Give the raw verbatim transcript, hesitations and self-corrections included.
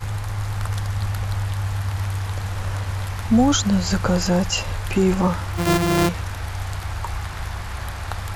можно заказать пиво